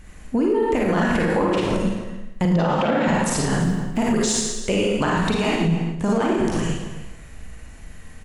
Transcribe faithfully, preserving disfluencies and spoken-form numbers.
We met their laughter cordially, and doffed our hats to them, at which they laughed again, delightedly.